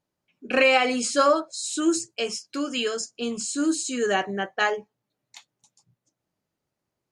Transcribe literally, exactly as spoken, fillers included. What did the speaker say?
Realizó sus estudios en su ciudad natal.